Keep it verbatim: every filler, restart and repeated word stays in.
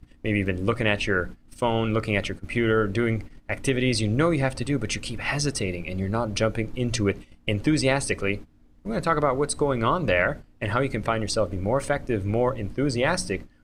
maybe even looking at your phone, looking at your computer, doing activities you know you have to do, but you keep hesitating and you're not jumping into it enthusiastically. We're going to talk about what's going on there and how you can find yourself be more effective, more enthusiastic